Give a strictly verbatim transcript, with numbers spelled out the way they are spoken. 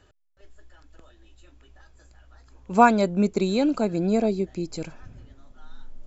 ваня дмитриенко венера юпитер